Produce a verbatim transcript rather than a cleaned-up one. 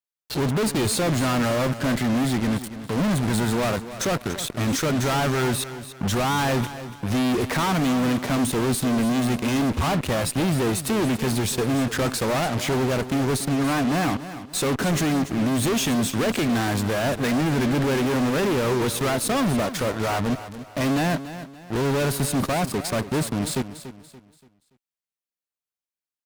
So it's basically a subgenre of country music, and it's balloons because there's a lot of truckers, and truck drivers drive the economy when it comes to listening to music and podcasts these days too, because they're sitting in their trucks a lot. I'm sure we got a few listening right now. So country musicians recognized that. They knew that a good way to get on the radio was to write songs about truck driving, and that really led us to some classics like this one.